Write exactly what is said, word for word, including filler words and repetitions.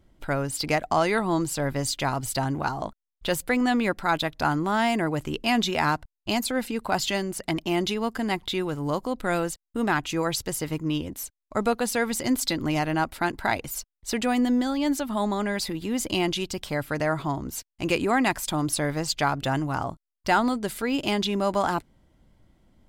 pros to get all your home service jobs done well. Just bring them your project online or with the Angie app, answer a few questions, and Angie will connect you with local pros who match your specific needs. Or book a service instantly at an upfront price. So join the millions of homeowners who use Angie to care for their homes and get your next home service job done well. Download the free Angie mobile app.